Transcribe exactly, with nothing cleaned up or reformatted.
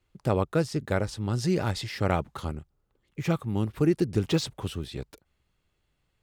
توقع ز گرس منٛزٕے آسہ شراب خانہٕ، یہ چھ اکھ منفرد تہٕ دلچسپ خصوصیت۔